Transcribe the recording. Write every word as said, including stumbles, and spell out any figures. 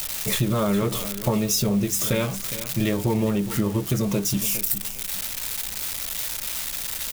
écrivain à l'autre en essayant d'extraire les romans les plus représentatifs.